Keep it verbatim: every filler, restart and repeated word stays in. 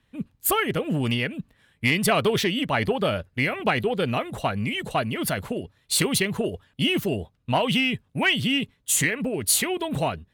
再等五年，原价都是一百多的、两百多的男款、女款牛仔裤、休闲裤、衣服、毛衣、卫衣，全部秋冬款，